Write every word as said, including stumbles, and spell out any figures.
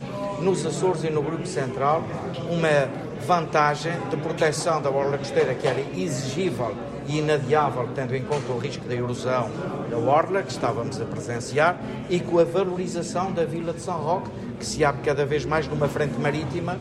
nos Açores e no Grupo Central, uma vantagem de proteção da orla costeira que era exigível e inadiável, tendo em conta o risco da erosão da orla que estávamos a presenciar, e com a valorização da Vila de São Roque, que se abre cada vez mais numa frente marítima